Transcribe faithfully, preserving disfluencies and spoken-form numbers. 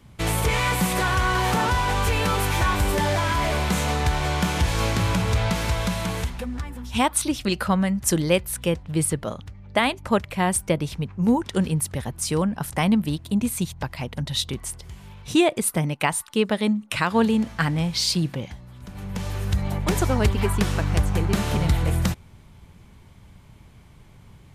Herzlich willkommen zu Let's Get Visible, dein Podcast, der dich mit Mut und Inspiration auf deinem Weg in die Sichtbarkeit unterstützt. Hier ist deine Gastgeberin Caroline Anne Schiebel. Unsere heutige Sichtbarkeitsheldin kennen vielleicht